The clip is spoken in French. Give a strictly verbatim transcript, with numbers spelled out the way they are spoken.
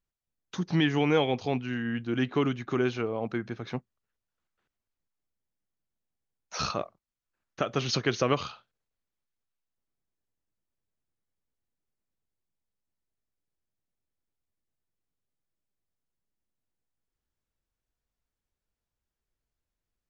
toutes mes journées en rentrant du, de l'école ou du collège euh, en PvP faction. Tra- T'as t'as joué sur quel serveur?